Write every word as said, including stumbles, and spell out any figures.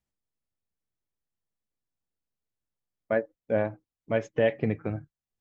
Mais, é, mais técnico, né?